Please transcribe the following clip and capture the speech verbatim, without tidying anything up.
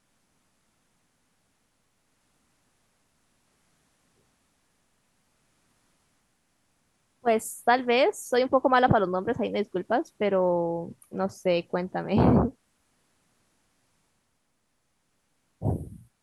Pues tal vez soy un poco mala para los nombres, ahí me disculpas, pero no sé, cuéntame.